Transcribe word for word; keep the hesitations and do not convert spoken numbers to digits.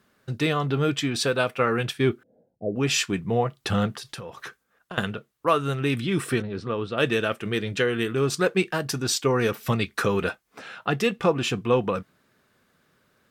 And Dion DiMuccio said after our interview, I wish we'd more time to talk. And rather than leave you feeling as low as I did after meeting Jerry Lee Lewis, let me add to the story of Funny Coda. I did publish a blog by